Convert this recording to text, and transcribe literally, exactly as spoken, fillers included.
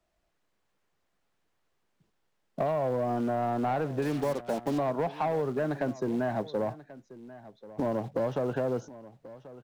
اه انا انا عارف دريم بارك، يعني كنا هنروحها ورجعنا كنسلناها بصراحه. ما رحتهاش قبل كده بس.